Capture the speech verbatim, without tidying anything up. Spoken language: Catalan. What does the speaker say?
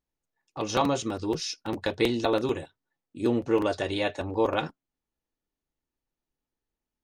Els homes madurs amb capell de la dura i un proletariat amb gorra